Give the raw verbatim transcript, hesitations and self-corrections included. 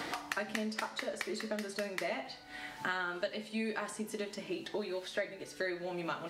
I can touch it, especially if I'm just doing that. Um, but if you are sensitive to heat or your straightener gets very warm, you might want